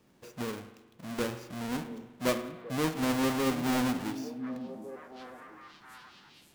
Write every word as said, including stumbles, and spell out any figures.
the best, you know, but most memorable moment is